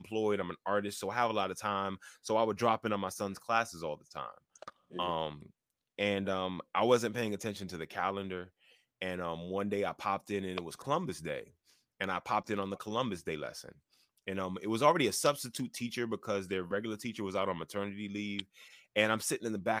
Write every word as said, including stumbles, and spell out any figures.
employed. I'm an artist, so I have a lot of time. So I would drop in on my son's classes all the time. Yeah. Um, and um, I wasn't paying attention to the calendar. And um, one day I popped in and it was Columbus Day. And I popped in on the Columbus Day lesson. And um, it was already a substitute teacher because their regular teacher was out on maternity leave. And I'm sitting in the back